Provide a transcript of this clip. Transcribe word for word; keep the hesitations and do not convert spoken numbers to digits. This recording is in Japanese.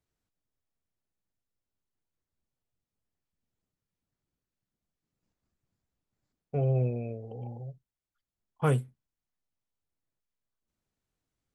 おー、はい。